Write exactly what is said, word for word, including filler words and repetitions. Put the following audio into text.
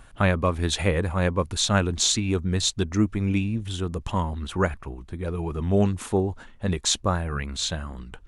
High above his head, high above the silent sea of mist, the drooping leaves of the palms rattled together with a mournful and expiring sound.